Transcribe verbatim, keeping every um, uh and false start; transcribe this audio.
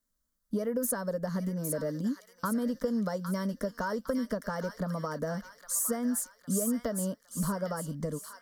ಎರಡು ಸಾವಿರದ ಹದಿನೇಳರಲ್ಲಿ ಅಮೆರಿಕನ್ ವೈಜ್ಞಾನಿಕ ಕಾಲ್ಪನಿಕ ಕಾರ್ಯಕ್ರಮವಾದ ಸೆನ್ಸ್ ಎಂಟನೇ ಭಾಗವಾಗಿದ್ದರು.